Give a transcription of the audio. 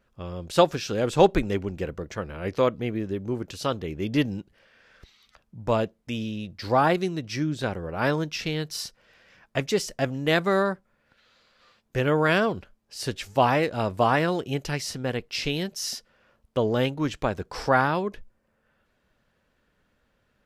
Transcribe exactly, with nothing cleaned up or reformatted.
Um, selfishly, I was hoping they wouldn't get a brick turnout. I thought maybe they'd move it to Sunday. They didn't. But the driving the Jews out of Rhode Island chants, I've just, I've never been around such vi- uh, vile anti-Semitic chants, the language by the crowd.